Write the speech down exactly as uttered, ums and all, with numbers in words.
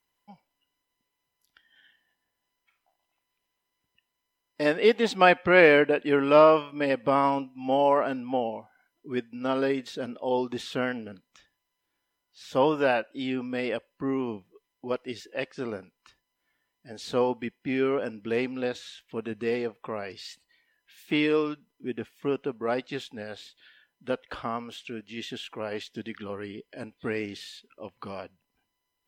And it is my prayer that your love may abound more and more with knowledge and all discernment, so that you may approve what is excellent, and so be pure and blameless for the day of Christ, filled with the fruit of righteousness that comes through Jesus Christ to the glory and praise of God.